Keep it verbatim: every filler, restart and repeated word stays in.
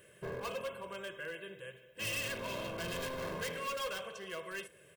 All of them commonly buried and dead. He-ho, Benedict, they grew an old apple tree over his